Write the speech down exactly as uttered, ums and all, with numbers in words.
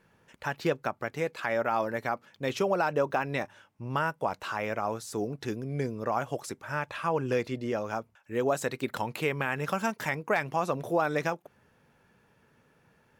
ถ้าเทียบกับประเทศไทยเรานะครับในช่วงเวลาเดียวกันเนี่ยมากกว่าไทยเราสูงถึงหนึ่งร้อยหกสิบห้าเท่าเลยทีเดียวครับเรียกว่าเศรษฐกิจของเคแมนนี่ค่อนข้างแข็งแกร่งพอสมควรเลยครับ